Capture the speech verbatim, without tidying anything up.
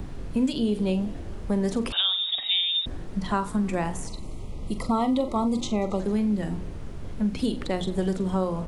In the evening, when little Kate and half undressed, he climbed up on the chair by the window and peeped out of the little hole.